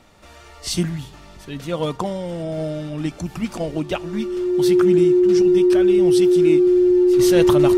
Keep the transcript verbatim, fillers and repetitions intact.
c'est lui. C'est-à-dire, quand on l'écoute lui, quand on regarde lui, on sait qu'il est toujours décalé, on sait qu'il est... C'est ça être un artiste.